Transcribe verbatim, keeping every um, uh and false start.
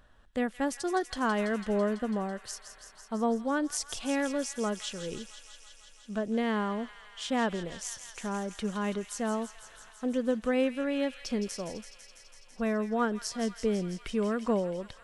Their festal attire bore the marks of a once careless luxury, but now shabbiness tried to hide itself under the bravery of tinsel, where once had been pure gold.